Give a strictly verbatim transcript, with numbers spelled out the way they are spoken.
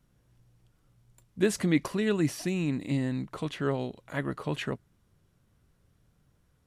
This can be clearly seen in cultural, agricultural